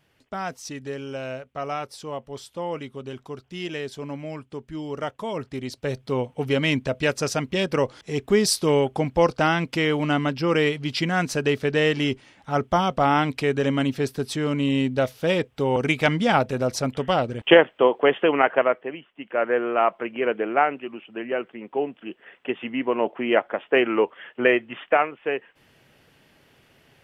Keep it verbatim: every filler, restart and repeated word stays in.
spazi del Palazzo Apostolico, del cortile, sono molto più raccolti rispetto ovviamente a Piazza San Pietro, e questo comporta anche una maggiore vicinanza dei fedeli al Papa, anche delle manifestazioni d'affetto ricambiate dal Santo Padre. Certo, questa è una caratteristica della preghiera dell'Angelus, degli altri incontri che si vivono qui a Castello. Le distanze